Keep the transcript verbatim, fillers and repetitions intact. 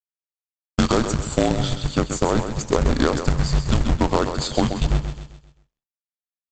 Bereits in vorgeschichtlicher Zeit ist eine erste Besiedlung im Bereich des heutigen